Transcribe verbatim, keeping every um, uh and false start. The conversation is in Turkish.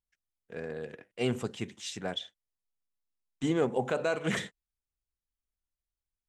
Ee, en fakir kişiler. Bilmiyorum o kadar